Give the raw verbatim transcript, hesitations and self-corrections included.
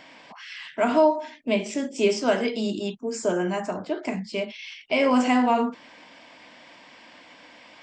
然后每次结束了就依依不舍的那种，就感觉，哎，我才玩